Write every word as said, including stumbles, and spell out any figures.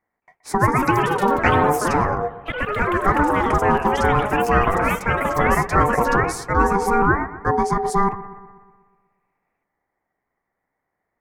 In this episode,